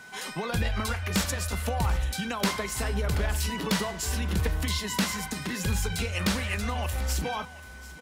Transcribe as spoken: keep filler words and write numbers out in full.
Well, I let my records testify. You know what they say about sleeping dogs, sleeping the fishes. This is the business of getting written off. Spy